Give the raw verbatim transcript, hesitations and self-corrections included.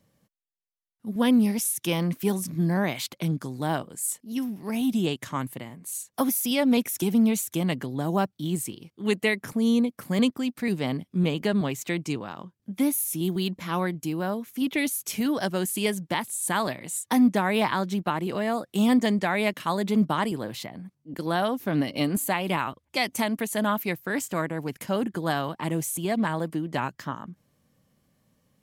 When your skin feels nourished and glows, you radiate confidence. Osea makes giving your skin a glow-up easy with their clean, clinically proven Mega Moisture Duo. This seaweed-powered duo features two of Osea's best sellers, Undaria Algae Body Oil and Undaria Collagen Body Lotion. Glow from the inside out. Get ten percent off your first order with code GLOW at osea malibu dot com.